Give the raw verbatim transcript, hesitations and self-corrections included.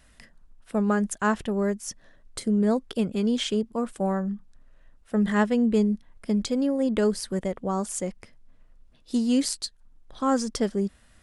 for months afterwards, to milk in any shape or form, from having been continually dosed with it while sick. He used positively